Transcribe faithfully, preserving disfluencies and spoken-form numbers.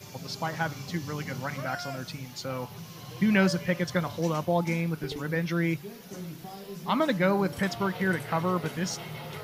despite having two really good running backs on their team. So who knows if Pickett's going to hold up all game with this rib injury. I'm going to go with Pittsburgh here to cover, but this